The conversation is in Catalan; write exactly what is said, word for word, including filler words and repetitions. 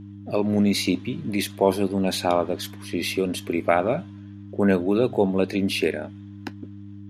El municipi disposa d'una sala d'exposicions privada coneguda com La Trinxera.